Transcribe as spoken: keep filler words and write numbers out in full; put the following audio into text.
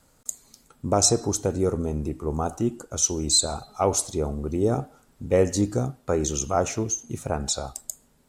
Va ser posteriorment diplomàtic a Suïssa, Àustria-Hongria, Bèlgica, Països Baixos i França.